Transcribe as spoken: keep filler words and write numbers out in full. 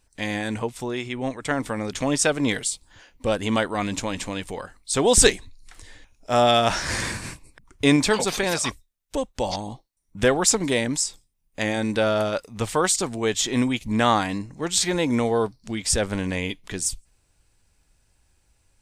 and hopefully he won't return for another twenty-seven years, but he might run in twenty twenty-four. So we'll see. Uh, in terms hopefully of fantasy so. football, there were some games, and uh, the first of which in week nine, we're just going to ignore week seven and eight because